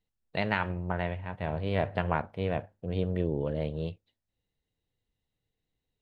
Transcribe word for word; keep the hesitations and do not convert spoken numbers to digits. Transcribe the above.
แนะนำอะไรไหมครับแถวที่แบบจังหวัดที่แบบคุณพิมพ์อยู่อะไรอย่างนี้